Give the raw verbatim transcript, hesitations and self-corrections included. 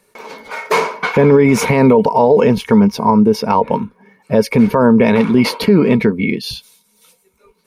Fenriz handled all instruments on this album, as confirmed in at least two interviews.